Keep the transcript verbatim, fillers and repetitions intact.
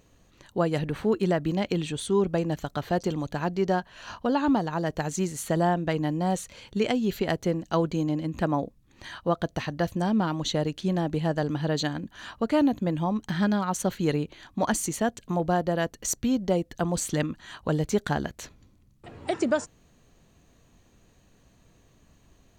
ويهدف إلى بناء الجسور بين الثقافات المتعددة والعمل على تعزيز السلام بين الناس لأي فئة أو دين انتموا. وقد تحدثنا مع مشاركين بهذا المهرجان، وكانت منهم هنا عصافيري مؤسسة مبادرة سبيد ديت مسلم، والتي قالت: أنت بس